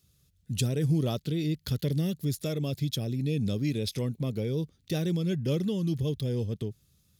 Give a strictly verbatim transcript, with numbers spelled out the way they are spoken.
જ્યારે હું રાત્રે એક ખતરનાક વિસ્તારમાંથી ચાલીને નવી રેસ્ટોરન્ટમાં ગયો ત્યારે મને ડરનો અનુભવ થયો હતો.